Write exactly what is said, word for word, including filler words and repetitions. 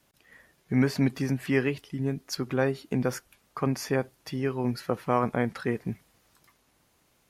Wir müssen mit diesen vier Richtlinien zugleich in das Konzertierungsverfahren eintreten.